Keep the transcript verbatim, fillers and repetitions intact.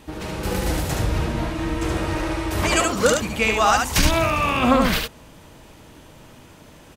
Hey, don't look, you K-Wads!